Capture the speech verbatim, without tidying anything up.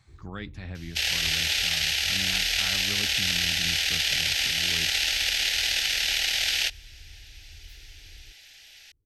great to have you as part of this. Uh, I mean, I, I really can't imagine you supposed to have your voice.